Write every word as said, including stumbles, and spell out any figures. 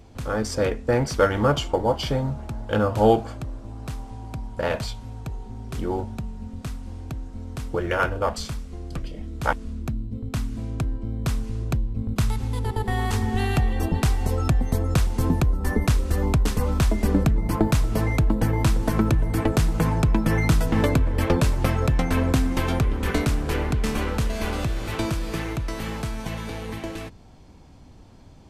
I say thanks very much for watching, and I hope that you will learn a lot. Okay, bye.